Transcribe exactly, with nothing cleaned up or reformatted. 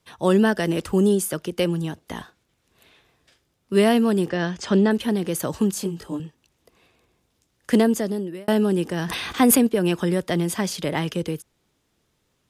얼마간의 돈이 있었기 때문이었다. 외할머니가 전 남편에게서 훔친 돈. 그 남자는 외할머니가 한센병에 걸렸다는 사실을 알게 됐다.